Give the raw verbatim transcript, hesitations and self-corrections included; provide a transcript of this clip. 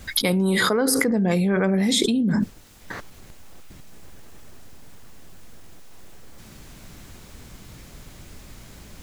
يعني خلاص كده ما هي ملهاش قيمة.